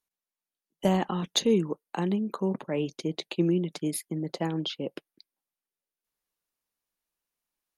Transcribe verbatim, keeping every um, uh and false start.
There are two unincorporated communities in the township.